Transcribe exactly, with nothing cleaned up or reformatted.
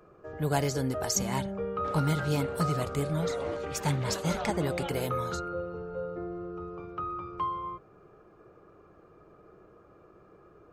Lugares donde pasear, comer bien o divertirnos están más cerca de lo que creemos.